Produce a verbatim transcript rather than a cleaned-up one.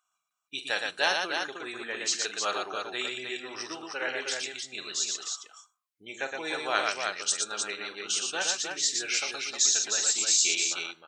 И тогда только появлялись ко двору гордые и нужду в королевских милостях. Никакое важное постановление в государстве не совершалось без согласия Сейма.